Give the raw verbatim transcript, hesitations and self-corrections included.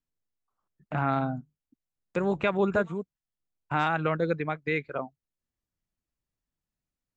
हाँ, फिर वो क्या बोलता झूठ। हाँ, लौंडे का दिमाग देख रहा हूँ।